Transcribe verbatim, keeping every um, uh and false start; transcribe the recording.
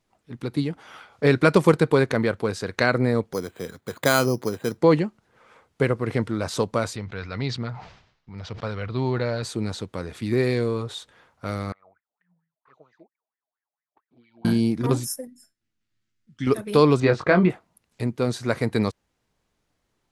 el platillo. El plato fuerte puede cambiar, puede ser carne o puede ser pescado, puede ser pollo, pero por ejemplo la sopa siempre es la misma. Una sopa de verduras, una sopa de fideos. ah, y los, Entonces, lo- está todos bien. los días cambia. Entonces la gente no